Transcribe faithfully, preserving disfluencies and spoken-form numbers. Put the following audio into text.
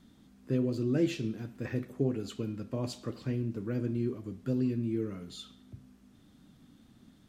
There was elation at the headquarters when the boss proclaimed the revenue of a billion euros.